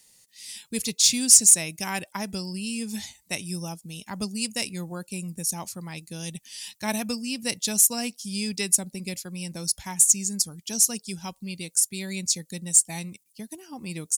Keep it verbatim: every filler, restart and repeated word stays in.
We have to choose to say, God, I believe that you love me. I believe that you're working this out for my good. God, I believe that just like you did something good for me in those past seasons, or just like you helped me to experience your goodness then, you're going to help me to